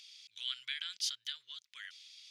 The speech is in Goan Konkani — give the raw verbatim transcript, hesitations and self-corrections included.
गोवन बेडांत सध्या वत पडलां.